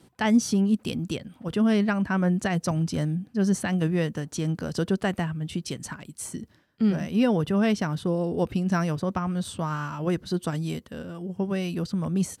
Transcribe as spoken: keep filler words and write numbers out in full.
担心一点点，我就会让他们在中间就是三个月的间隔的时候就再带他们去检查一次。嗯、对，因为我就会想说我平常有时候帮他们刷，我也不是专业的，我会不会有什么 miss